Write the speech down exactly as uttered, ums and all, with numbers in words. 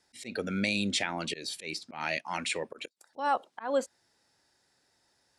think are the main challenges faced by onshore participants? Well, I was